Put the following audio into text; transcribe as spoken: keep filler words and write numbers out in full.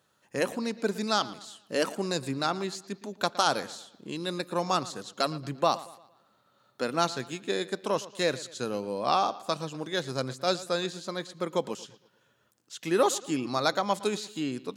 Έχουν υπερδυνάμεις. Έχουν δυνάμεις τύπου κατάρες. Είναι νεκρομάνσερς. Κάνουν debuff. Περνάς εκεί και, και τρως κέρς, ξέρω εγώ. Α, θα χασμουριέσαι, θα νιστάζεις, θα είσαι σαν να έχεις υπερκόπωση. Σκληρό skill, μαλάκα, με αυτό ισχύει. Τότε